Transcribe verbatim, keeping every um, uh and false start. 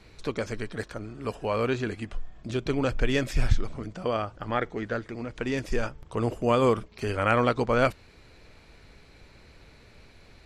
Esto que hace que crezcan los jugadores y el equipo. Yo tengo una experiencia, se lo comentaba a Marco y tal, tengo una experiencia con un jugador que ganaron la Copa de África